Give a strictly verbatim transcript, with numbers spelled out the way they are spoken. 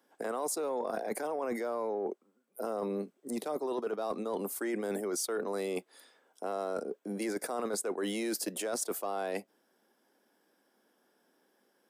And also, I, I kind of want to go, um, you talk a little bit about Milton Friedman, who was certainly uh, these economists that were used to justify